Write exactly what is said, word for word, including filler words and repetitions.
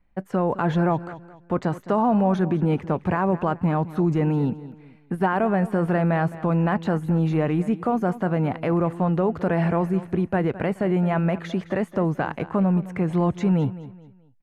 až rok. Počas toho môže byť niekto právoplatne odsúdený. Zároveň sa zrejme aspoň na čas znížia riziko zastavenia eurofondov, ktoré hrozí v prípade presadenia mäkších trestov za ekonomické zločiny.